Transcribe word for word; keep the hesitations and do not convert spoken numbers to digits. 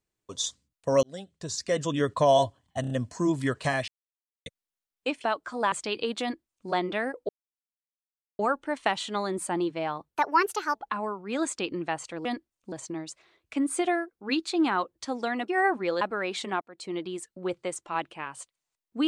for a link to schedule your call and improve your cash. If about collateral estate agent, lender, or professional in Sunnyvale that wants to help our real estate investor listeners, consider reaching out to learn about your real collaboration opportunities with this podcast. We